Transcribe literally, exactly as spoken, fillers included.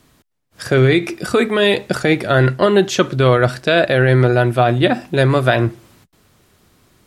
Chuig, chuig mé chuig an ionad siopadóireachta ar imeall an bhaile le mo bhean.